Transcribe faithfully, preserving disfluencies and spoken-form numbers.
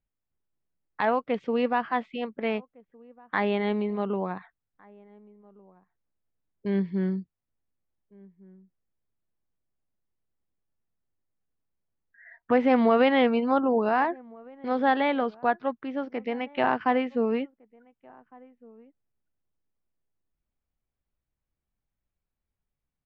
Algo que sube y baja siempre ahí en el mismo lugar. Ujú. Pues se mueve en el mismo lugar, no sale de los cuatro pisos que tiene que bajar y subir.